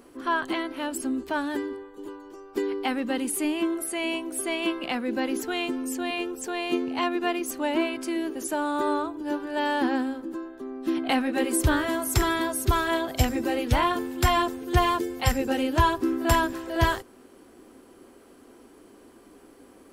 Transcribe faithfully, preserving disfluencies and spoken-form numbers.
ha and have some fun. Everybody sing, sing, sing. Everybody swing, swing, swing. Everybody sway to the song of love. Everybody smile, smile, smile. Everybody laugh, laugh, laugh. Everybody laugh, laugh, laugh.